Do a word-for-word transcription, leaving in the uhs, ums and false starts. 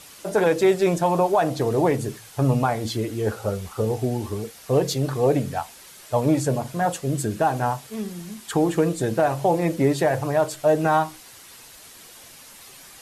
这个接近差不多万九的位置，他们卖一些也很合乎合合情合理的，懂意思吗？他们要存子弹啊，嗯，储存子弹，后面跌下来他们要撑啊。